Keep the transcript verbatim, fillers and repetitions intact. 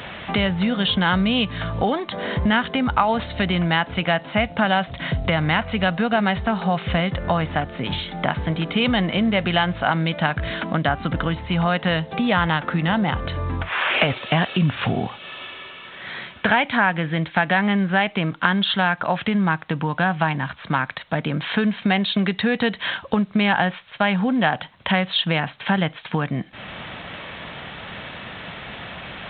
der syrischen Armee und nach dem Aus für den Merziger Zeltpalast. Der Merziger Bürgermeister Hoffeld äußert sich. Das sind die Themen in der Bilanz am Mittag. Und dazu begrüßt sie heute Diana Kühner-Merth. S R Info. Drei Tage sind vergangen seit dem Anschlag auf den Magdeburger Weihnachtsmarkt, bei dem fünf Menschen getötet und mehr als zweihundert teils schwerst verletzt wurden.